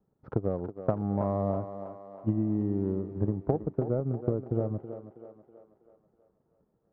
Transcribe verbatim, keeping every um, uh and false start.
сказал. Там а, и Dream Pop, это, да, называется жанр.